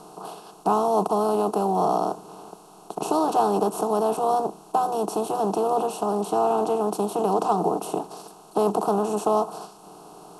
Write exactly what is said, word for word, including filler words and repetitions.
然后我朋友就给我说了这样的一个词汇，他说当你情绪很低落的时候，你需要让这种情绪流淌过去，所以不可能是说